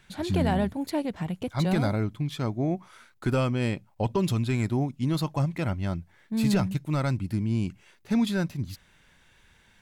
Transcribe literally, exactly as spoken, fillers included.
함께 나라를 통치하길 바랬겠죠. 함께 나라를 통치하고 그다음에 어떤 전쟁에도 이 녀석과 함께라면 지지 음. 않겠구나라는 믿음이 태무진한테는 있...